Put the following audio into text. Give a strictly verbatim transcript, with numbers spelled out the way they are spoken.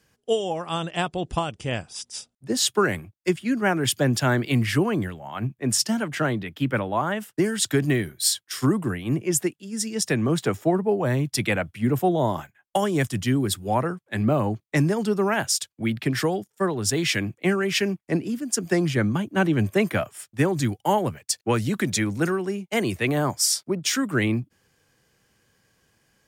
or on Apple Podcasts. This spring, if you'd rather spend time enjoying your lawn instead of trying to keep it alive, there's good news. TruGreen is the easiest and most affordable way to get a beautiful lawn. All you have to do is water and mow, and they'll do the rest. Weed control, fertilization, aeration, and even some things you might not even think of. They'll do all of it, while you can do literally anything else. With TruGreen,